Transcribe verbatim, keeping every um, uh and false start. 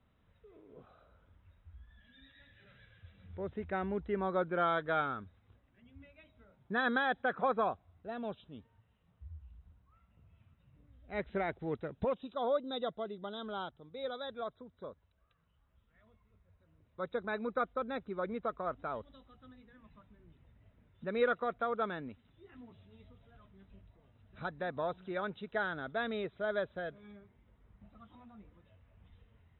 Poszikám, muti maga drágám. Menjünk még egyből? Nem, mehettek haza, lemosni. Extrák volt. Poszika, hogy megy a padikba? Nem látom. Béla, vedd le a cuccot. Vagy csak megmutattad neki, vagy mit akartál ott? Oda akartam menni, de nem akart menni. De miért akartál oda menni? Lemosni és ott lerakni a cuccot. Hát de baszki, Ancsikánál, bemész, leveszed. Mit akartam mondani?